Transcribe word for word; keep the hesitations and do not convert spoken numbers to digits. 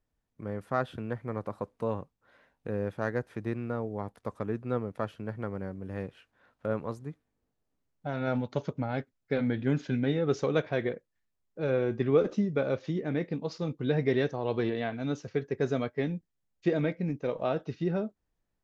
ما ينفعش ان احنا نتخطاها. آه، في حاجات في ديننا وفي تقاليدنا ما ينفعش ان احنا ما نعملهاش. فاهم قصدي؟ انا متفق معاك مليون في المية، بس اقول لك حاجة. آه، دلوقتي بقى في اماكن اصلا كلها جاليات عربية، يعني انا سافرت كذا مكان. في اماكن انت لو قعدت فيها